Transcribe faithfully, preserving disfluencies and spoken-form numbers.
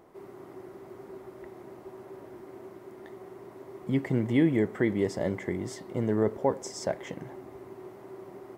You can view your previous entries in the Reports section.